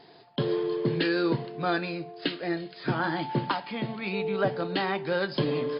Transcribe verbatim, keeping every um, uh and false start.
New money, suit and tie. I can read you like a magazine.